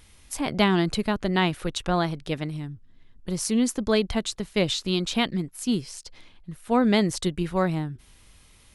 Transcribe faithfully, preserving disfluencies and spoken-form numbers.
sat down and took out the knife which Bella had given him. But as soon as the blade touched the fish, the enchantment ceased, and four men stood before him.